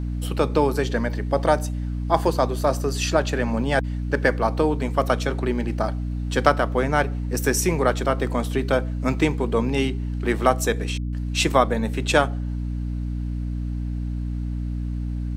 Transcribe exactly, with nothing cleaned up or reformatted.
o sută douăzeci de metri pătrați, a fost adus astăzi și la ceremonia de pe platou din fața cercului militar. Cetatea Poenari este singura cetate construită în timpul domniei lui Vlad Țepeș și va beneficia